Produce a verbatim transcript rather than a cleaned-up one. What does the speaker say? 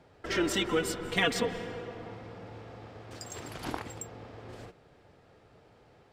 Action sequence cancelled.